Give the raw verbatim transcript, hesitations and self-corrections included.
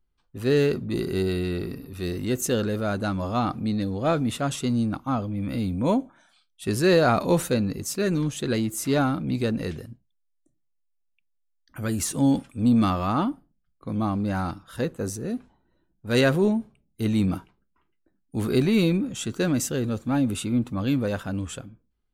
ו, ויצר לב האדם רע מנעוריו, משעה שננער ממאי אמו, שזה האופן אצלנו של היציאה מגן עדן. ויסעו ממרא, כלומר מהחטא הזה, ויבואו אלימה. ובאלים שתים עשרה עינות מים ושבעים תמרים ויחנו שם.